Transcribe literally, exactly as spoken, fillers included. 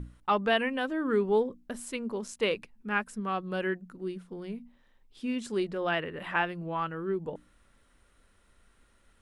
I'll bet another ruble, a single stake, Maximov muttered gleefully, hugely delighted at having won a ruble.